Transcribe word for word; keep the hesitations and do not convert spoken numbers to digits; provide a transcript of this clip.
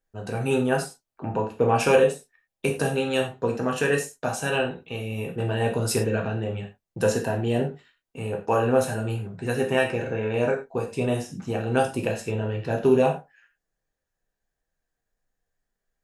otros niños un poquito mayores, estos niños un poquito mayores pasaron eh, de manera consciente la pandemia. Entonces también eh, volvemos a lo mismo. Quizás se tenga que rever cuestiones diagnósticas y de nomenclatura